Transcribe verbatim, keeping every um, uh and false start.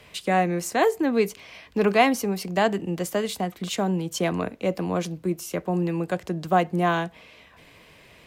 вещами связаны быть, но ругаемся мы всегда на достаточно отвлеченные темы. Это может быть, я помню, мы как-то два дня